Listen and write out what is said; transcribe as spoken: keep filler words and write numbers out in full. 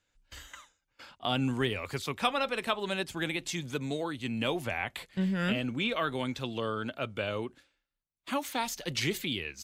Unreal. So coming up in a couple of minutes, we're going to get to the More You Know Vac, mm-hmm. and we are going to learn about how fast a Jiffy is.